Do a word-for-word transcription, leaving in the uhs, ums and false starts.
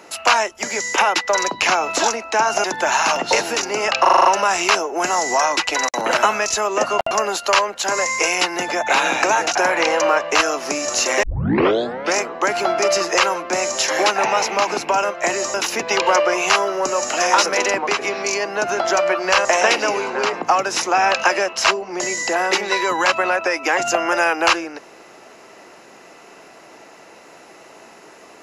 Spot, you get popped on the couch. twenty thousand at the house. If it near on my heel when I'm walking around. I'm at your local corner store, I'm tryna air nigga out. Glock thirty in my L V chat. Back breaking bitches and I'm back trapped. One of my smokers bought him at his fifty right, but he don't want no plans. I made that bitch give me another drop it now. They know we with all the slide. I got too many dimes. These niggas rapping like they gangster, man. I know these niggas.